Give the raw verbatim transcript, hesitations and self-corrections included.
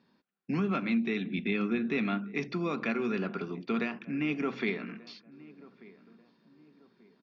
Nuevamente el video del tema estuvo a cargo de la productora Negro Films.